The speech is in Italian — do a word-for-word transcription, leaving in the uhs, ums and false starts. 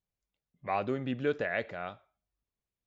Vado in biblioteca?